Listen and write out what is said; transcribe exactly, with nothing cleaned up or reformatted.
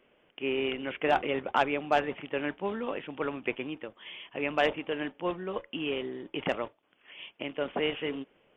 que nos queda, el, había un barecito en el pueblo, es un pueblo muy pequeñito, había un barecito en el pueblo y el y cerró. Entonces, en,